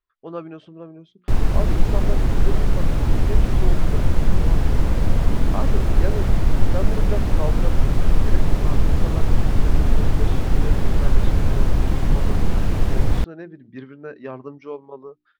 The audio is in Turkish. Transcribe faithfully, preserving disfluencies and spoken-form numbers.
Ona biniyorsun, buna biniyorsun. Abi insanlar dediğim bak, ne kötü oldu. Abi yani ben bunu biraz kaldırabilirim. Abi insanlar ne bileyim birbirine yardımcı olmalı.